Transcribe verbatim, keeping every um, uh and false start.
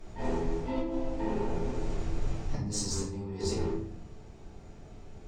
And this is the new museum.